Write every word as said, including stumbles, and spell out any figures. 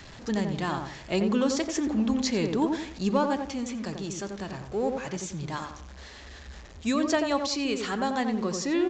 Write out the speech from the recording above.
뿐 아니라 앵글로색슨 공동체에도 이와 같은 생각이 있었다라고 말했습니다. 유언장애 없이 사망하는 것을